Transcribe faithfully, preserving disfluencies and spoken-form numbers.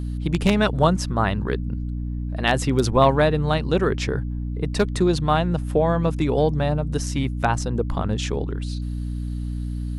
He became at once mind-ridden, and as he was well-read in light literature, it took to his mind the form of the old man of the sea fastened upon his shoulders.